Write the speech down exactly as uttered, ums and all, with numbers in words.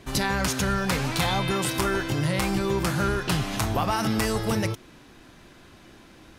Tires turning, cowgirls flirting, hangover hurting, while by the milk when the